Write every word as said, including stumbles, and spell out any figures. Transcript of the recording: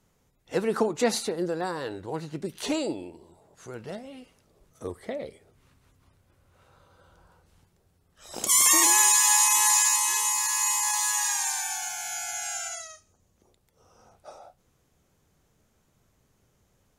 Every court jester in the land wanted to be king for a day. Okay.